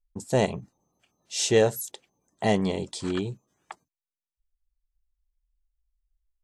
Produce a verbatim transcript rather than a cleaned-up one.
thing. Shift N key.